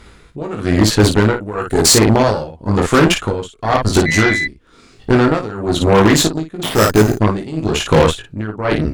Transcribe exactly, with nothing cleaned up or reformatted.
One of these has been at work at Saint Malo on the French coast opposite Jersey, and another was more recently constructed on the English coast near Brighton.